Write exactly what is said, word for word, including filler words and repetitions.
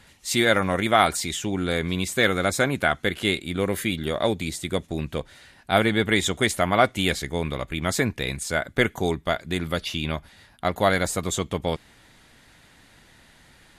si erano rivalsi sul Ministero della Sanità perché il loro figlio autistico appunto avrebbe preso questa malattia, secondo la prima sentenza, per colpa del vaccino al quale era stato sottoposto.